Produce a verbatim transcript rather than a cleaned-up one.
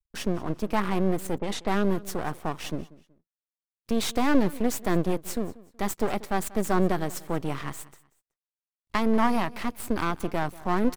und die Geheimnisse der Sterne zu erforschen. Die Sterne flüstern dir zu, dass du etwas Besonderes vor dir hast. Ein neuer katzenartiger Freund